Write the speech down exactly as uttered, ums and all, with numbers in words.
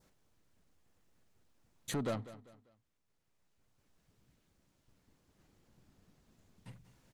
Chuta.